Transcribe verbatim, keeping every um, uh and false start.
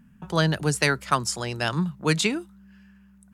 chaplain was there counseling them, would you?